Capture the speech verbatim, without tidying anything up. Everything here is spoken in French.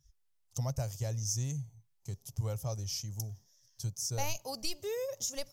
comment tu as réalisé que tu pouvais le faire de chez vous, tout ça? Ben, au début, je voulais